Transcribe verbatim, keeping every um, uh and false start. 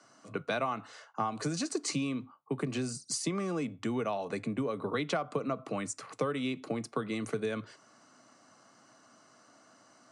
to bet on because um, it's just a team who can just seemingly do it all. They can do a great job putting up points, thirty-eight points per game for them.